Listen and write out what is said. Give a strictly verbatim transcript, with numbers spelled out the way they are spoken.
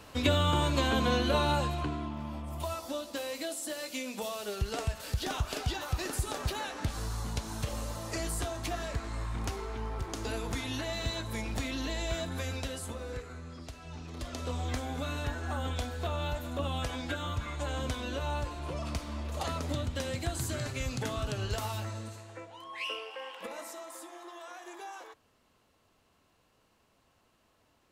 Young and alive. Fuck what they are saying, what a lie. Yeah, yeah, it's okay. It's okay that we living, we living this way. Don't know where I'm in five, but I'm young and alive. Fuck what they are saying, what a lie.